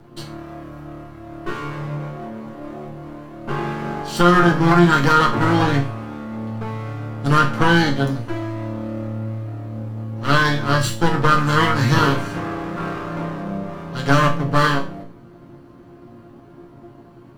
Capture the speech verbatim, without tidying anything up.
Saturday morning I got up early and I prayed, and I, I spent about an hour and a half. I got up about